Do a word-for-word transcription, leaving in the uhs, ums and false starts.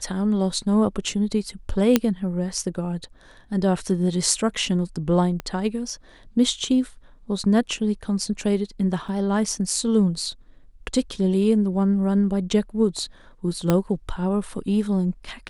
town lost no opportunity to plague and harass the guard, and after the destruction of the blind tigers, mischief was naturally concentrated in the high-licensed saloons, particularly in the one run by Jack Woods, whose local power for evil and cackling